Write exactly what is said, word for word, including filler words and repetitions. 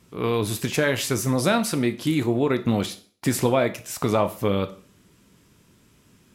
зустрічаєшся з іноземцем, який говорить, ну, ті слова, які ти сказав,